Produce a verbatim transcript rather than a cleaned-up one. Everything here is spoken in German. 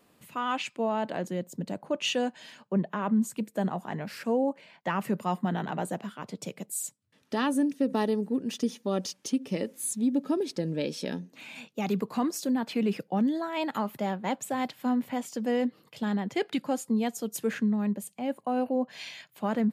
Fahrsport, also jetzt mit der Kutsche. Und abends gibt es dann auch eine Show. Dafür braucht man dann aber separate Tickets. Da sind wir bei dem guten Stichwort Tickets. Wie bekomme ich denn welche? Ja, die bekommst du natürlich online auf der Webseite vom Festival. Kleiner Tipp, die kosten jetzt so zwischen neun bis elf Euro. Vor dem